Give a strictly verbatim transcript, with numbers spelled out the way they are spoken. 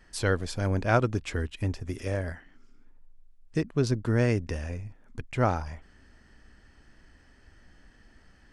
service, I went out of the church into the air. It was a grey day, but dry.